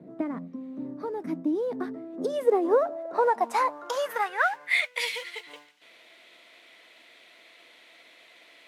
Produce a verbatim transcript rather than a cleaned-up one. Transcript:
たら、ほのかっていい、あ、いいずらよ。ほのかちゃん、いいずらよ。